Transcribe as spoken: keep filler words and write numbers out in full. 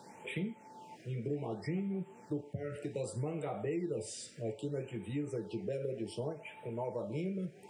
Sim, em Brumadinho, do Parque das Mangabeiras, aqui na divisa de Belo Horizonte com Nova Lima.